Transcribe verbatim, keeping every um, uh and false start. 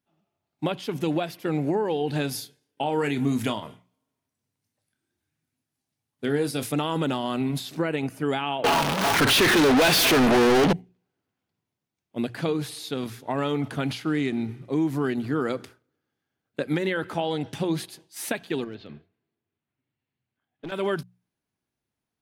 much of the Western world has already moved on. There is a phenomenon spreading throughout, particularly the Western world, on the coasts of our own country and over in Europe, that many are calling post-secularism. In other words,